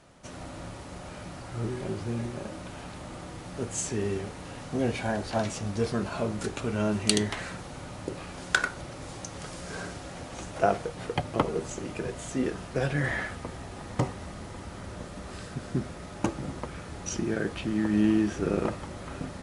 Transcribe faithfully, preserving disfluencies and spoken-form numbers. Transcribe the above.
Let's see. I'm going to try and find some different hub to put on here. Stop it. For, oh, let's see. Can I see it better? C R T V, so